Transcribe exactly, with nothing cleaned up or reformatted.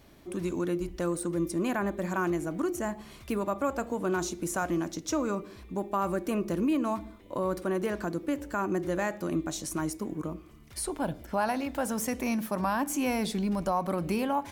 Tudi ureditev subvencionirane prehrane za bruce, ki bo pa prav tako v naši pisarni na Čečovju, bo pa v tem terminu od ponedeljka do petka med deveto in pa šestnajsto uro. Super, hvala lepa za vse te informacije, želimo dobro delo.